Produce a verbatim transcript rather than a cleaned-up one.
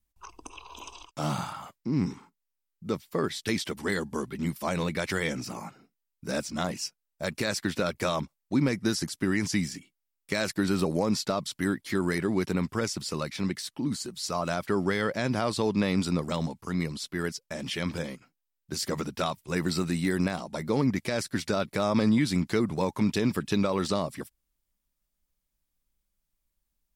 Ah, mmm. The first taste of rare bourbon you finally got your hands on. That's nice. At Caskers dot com, we make this experience easy. Caskers is a one-stop spirit curator with an impressive selection of exclusive, sought-after, rare, and household names in the realm of premium spirits and champagne. Discover the top flavors of the year now by going to Caskers dot com and using code welcome ten for ten dollars off your